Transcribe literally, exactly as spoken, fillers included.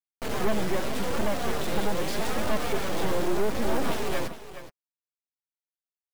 running the actual kinetic dynamic system. That's what uh, we're working on.